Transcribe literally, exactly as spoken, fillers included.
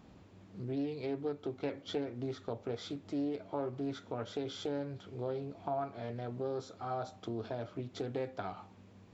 being able to capture this complexity, all these conversations going on enables us to have richer data.